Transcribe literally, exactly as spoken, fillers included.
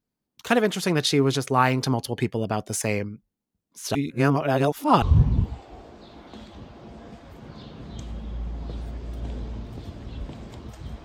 kind of interesting that she was just lying to multiple people about the same stuff. You know, I felt fun.